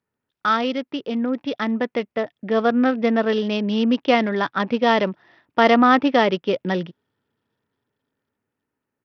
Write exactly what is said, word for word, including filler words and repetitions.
ആയിരത്തി എണ്ണൂറ്റി അൻപത്തെട്ട് ഗവർണർ ജനറലിനെ നിയമിക്കാനുള്ള അധികാരം പരമാധികാരിക്ക് നൽകി.